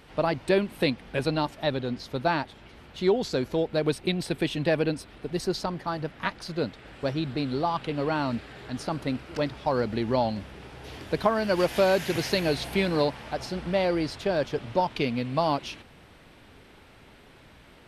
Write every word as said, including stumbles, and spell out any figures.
but I don't think there's enough evidence for that. She also thought there was insufficient evidence that this was some kind of accident where he'd been larking around and something went horribly wrong. The coroner referred to the singer's funeral at St Mary's Church at Bocking in March.